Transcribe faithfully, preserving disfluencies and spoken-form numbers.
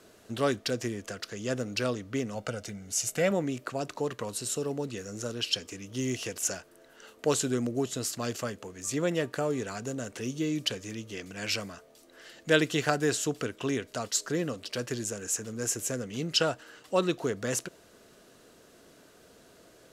Android četiri tačka jedan Jelly Bean operativnim sistemom i quad-core procesorom od jedan zarez četiri gigaherca. Posjeduje mogućnost Wi-Fi povezivanja kao i rada na tri G i četiri G mrežama. Veliki H D Super Clear touchscreen od četiri zarez sedamdeset sedam inča odlikuje besprekorno